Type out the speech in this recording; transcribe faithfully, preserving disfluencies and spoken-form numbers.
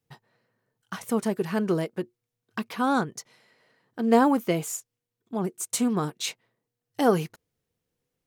I thought I could handle it, but I can't. And now with this, well, it's too much. Ellie,